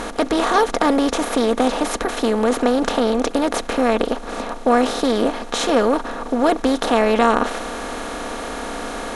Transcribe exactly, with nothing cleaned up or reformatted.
It behoved Undy to see that his perfume was maintained in its purity, or he, Chu, would be carried off.